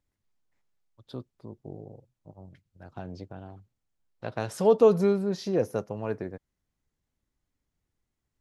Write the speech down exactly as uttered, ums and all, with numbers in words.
ちょっとこう、うん、な感じかな。だから相当ずうずうしいやつだと思われてるけど、